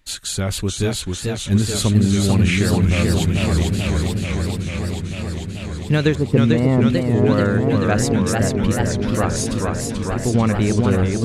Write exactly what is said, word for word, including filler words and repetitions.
success with this, with this, and this is something we want to share with others. You know, there's a demand for investments that people trust. People want to be able to